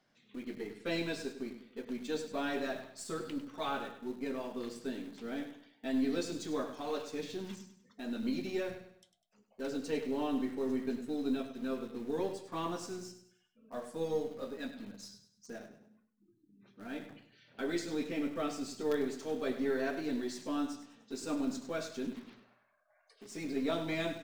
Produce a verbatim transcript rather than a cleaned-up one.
We can be famous if we if we just buy that certain product, we'll get all those things, right? And you listen to our politicians and the media, it doesn't take long before we've been fooled enough to know that the world's promises are full of emptiness, sadly, right? I recently came across this story. It was told by Dear Abby in response to someone's question. It seems a young man